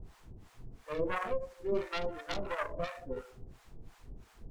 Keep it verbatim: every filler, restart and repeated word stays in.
They wanted to do a number of factors